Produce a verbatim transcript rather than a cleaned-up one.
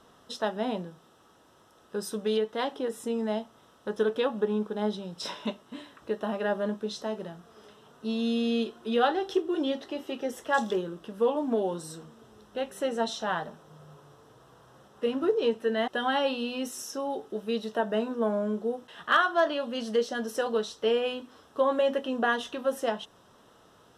Tá vendo? Eu subi até aqui assim, né? Eu troquei o brinco, né, gente? Porque eu tava gravando pro Instagram. E, e olha que bonito que fica esse cabelo, que volumoso. O que é que vocês acharam? Bem bonito, né? Então é isso, o vídeo tá bem longo. Avalie o vídeo deixando o seu gostei. Comenta aqui embaixo o que você achou.